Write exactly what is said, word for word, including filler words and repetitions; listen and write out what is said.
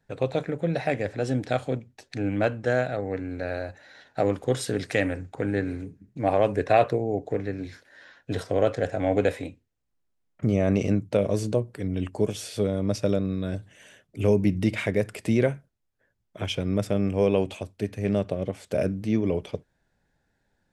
خططك لكل حاجة، فلازم تاخد المادة أو ال أو الكورس بالكامل، كل المهارات بتاعته وكل ال- الاختبارات اللي هتبقى موجودة فيه. يعني انت قصدك ان الكورس مثلا اللي هو بيديك حاجات كتيرة، عشان مثلا اللي هو لو اتحطيت هنا تعرف تأدي، ولو اتحطيت